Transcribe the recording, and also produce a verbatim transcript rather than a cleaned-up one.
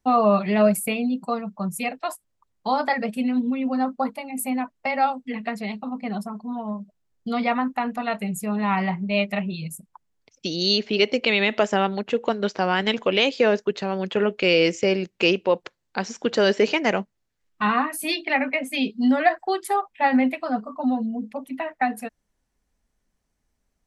o lo escénico, los conciertos, o tal vez tienen muy buena puesta en escena, pero las canciones como que no son como, no llaman tanto la atención la- las letras y eso. Sí, fíjate que a mí me pasaba mucho cuando estaba en el colegio, escuchaba mucho lo que es el K-pop. ¿Has escuchado ese género? Ah, sí, claro que sí. No lo escucho, realmente conozco como muy poquitas canciones.